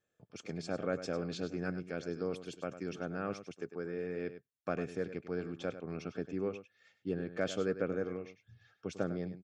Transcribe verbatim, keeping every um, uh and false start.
pues que en esa racha o en esas dinámicas de dos, tres partidos ganados, pues te puede parecer que puedes luchar por unos objetivos y en el caso de perderlos, pues también